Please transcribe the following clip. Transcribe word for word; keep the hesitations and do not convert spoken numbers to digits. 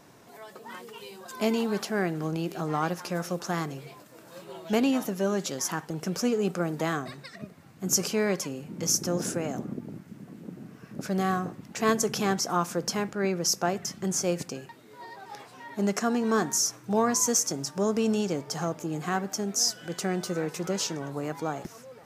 Any return will need a lot of careful planning. Many of the villages have been completely burned down, and security is still frail. For now, transit camps offer temporary respite and safety. In the coming months, more assistance will be needed to help the inhabitants return to their traditional way of life.